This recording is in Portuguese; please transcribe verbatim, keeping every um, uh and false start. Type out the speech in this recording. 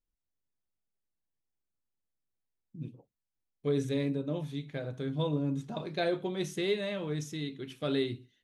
Pois é, ainda não vi, cara, tô enrolando. Tá, cara, eu comecei, né, o- esse que eu te falei.